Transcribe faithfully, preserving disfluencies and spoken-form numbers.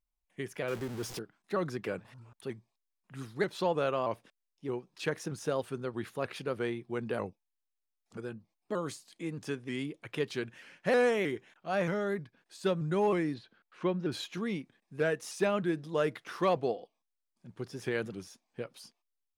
He's got to be Mister Drugs again. It's like, rips all that off, you know, checks himself in the reflection of a window, and then bursts into the kitchen. Hey, I heard some noise from the street that sounded like trouble, and puts his hands on his hips.